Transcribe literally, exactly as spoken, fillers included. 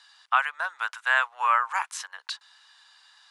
I remembered there were rats in it.